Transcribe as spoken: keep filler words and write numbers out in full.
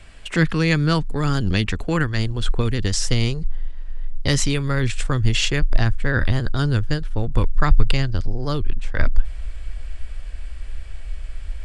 Strictly a milk run, Major Quartermain was quoted as saying, as he emerged from his ship after an uneventful but propaganda-loaded trip.